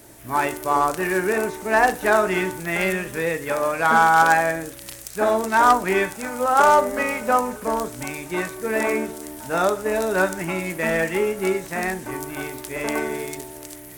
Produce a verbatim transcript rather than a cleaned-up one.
My father will scratch out his nails with your eyes. So now if you love me, don't cause me disgrace. The villain, he buried his hands in his face.